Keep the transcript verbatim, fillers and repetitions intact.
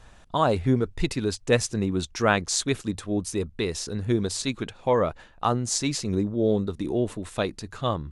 I, whom a pitiless destiny was dragged swiftly towards the abyss, and whom a secret horror unceasingly warned of the awful fate to come.